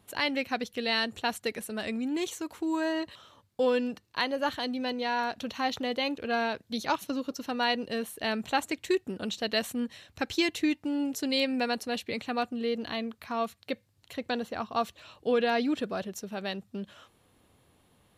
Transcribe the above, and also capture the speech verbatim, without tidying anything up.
Einweg habe ich gelernt, Plastik ist immer irgendwie nicht so cool. Und eine Sache, an die man ja total schnell denkt oder die ich auch versuche zu vermeiden, ist ähm, Plastiktüten und stattdessen Papiertüten zu nehmen, wenn man zum Beispiel in Klamottenläden einkauft, gibt, kriegt man das ja auch oft, oder Jutebeutel zu verwenden.